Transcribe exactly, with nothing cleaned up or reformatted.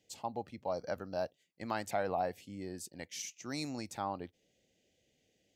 humble people I've ever met in my entire life. He is an extremely talented